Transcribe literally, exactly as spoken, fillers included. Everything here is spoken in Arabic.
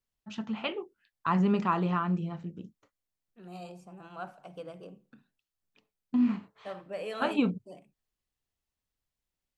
بشكل حلو، اعزمك عليها عندي هنا في البيت. ماشي، انا موافقة كده كده. طب ايه رأيك؟ طيب.